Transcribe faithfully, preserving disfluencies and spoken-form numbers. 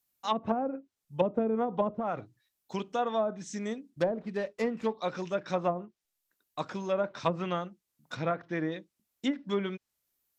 atar, batarına batar. Kurtlar Vadisi'nin belki de en çok akılda kazan, akıllara kazınan karakteri ilk bölüm